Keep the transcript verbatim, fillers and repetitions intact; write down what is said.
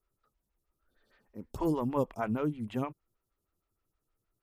and pull them up. I know you jump